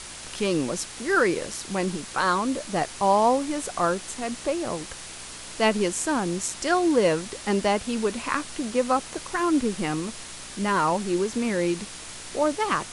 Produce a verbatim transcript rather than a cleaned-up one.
The king was furious when he found that all his arts had failed, that his son still lived, and that he would have to give up the crown to him now he was married, for that